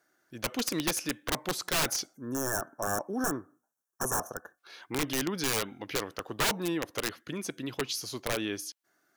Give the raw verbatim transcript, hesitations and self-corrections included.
И, допустим, если пропускать не а, ужин, а завтрак. Многие люди, во-первых, так удобнее, во-вторых, в принципе, не хочется с утра есть.